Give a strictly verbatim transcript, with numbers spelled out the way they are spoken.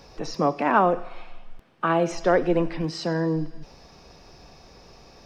the smoke out, I start getting concerned